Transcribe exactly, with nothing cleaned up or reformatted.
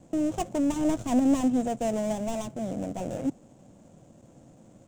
ขอบคุณมากนะคะนานๆทีจะเจอโรงแรมน่ารักอย่างนี้เหมือนกันเลย